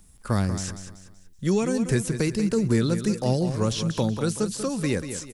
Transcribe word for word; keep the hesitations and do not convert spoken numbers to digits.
cries. You are anticipating the will of the All-Russian Congress of Soviets.